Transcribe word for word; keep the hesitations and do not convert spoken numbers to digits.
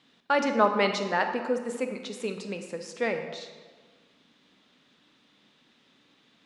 I did not mention that because the signature seemed to me so strange.